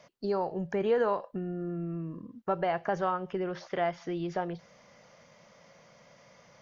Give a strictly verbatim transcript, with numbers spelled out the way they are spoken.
Io un periodo, mh, vabbè, a causa anche dello stress degli esami